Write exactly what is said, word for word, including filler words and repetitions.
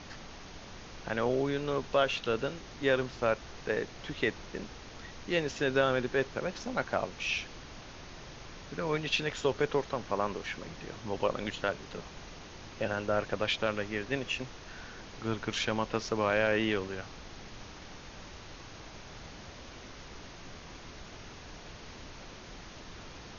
Hani o oyunu başladın, yarım saatte tükettin. Yenisine devam edip etmemek sana kalmış. Bir de oyun içindeki sohbet ortamı falan da hoşuma gidiyor. MOBA'nın güzelliği de o. Genelde arkadaşlarla girdiğin için gırgır şamatası bayağı iyi oluyor.